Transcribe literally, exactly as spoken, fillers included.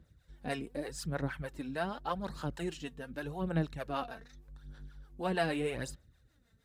اليأس من رحمة الله أمر خطير جدا، بل هو من الكبائر. ولا ييأس